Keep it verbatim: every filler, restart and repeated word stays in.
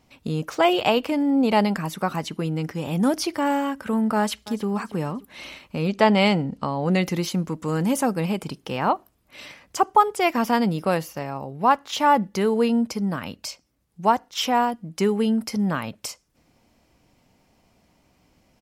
이 클레이 에이큰이라는 가수가 가지고 있는 그 에너지가 그런가 싶기도 하고요. 네, 일단은 어, 오늘 들으신 부분 해석을 해드릴게요. 첫 번째 가사는 이거였어요. What ya doing tonight? What ya doing tonight?